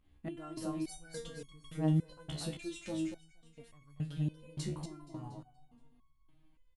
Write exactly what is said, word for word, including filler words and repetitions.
and also swear to be friend unto such a stranger if ever I came to Cornwall.